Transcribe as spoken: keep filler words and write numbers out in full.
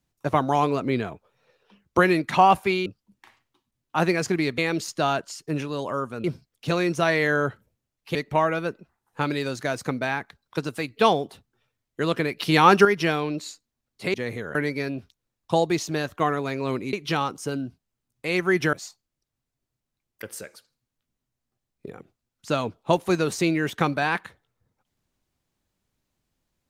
If I'm wrong, let me know. Brendan Coffey. I think that's going to be a Bam Stutz and Jalil Irvin. Killian Zaire, big part of it. How many of those guys come back? Because if they don't, you're looking at Keandre Jones, T J Harrigan, Colby Smith, Garner Langlow, and Nate Johnson, Avery Jervis. That's six. Yeah. So hopefully those seniors come back.